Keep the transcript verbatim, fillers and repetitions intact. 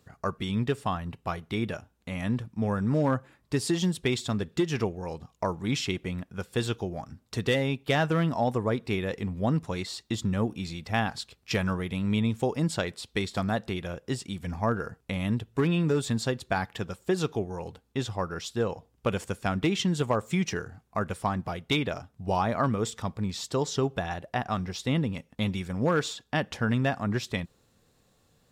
are being defined by data, and more and more, decisions based on the digital world are reshaping the physical one. Today, gathering all the right data in one place is no easy task. Generating meaningful insights based on that data is even harder, and bringing those insights back to the physical world is harder still. But if the foundations of our future are defined by data, why are most companies still so bad at understanding it, and even worse, at turning that understanding